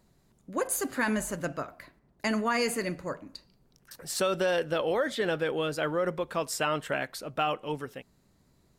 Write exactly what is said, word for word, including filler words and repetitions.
What's the premise of the book, and why is it important? So the, the origin of it was I wrote a book called Soundtracks about overthinking.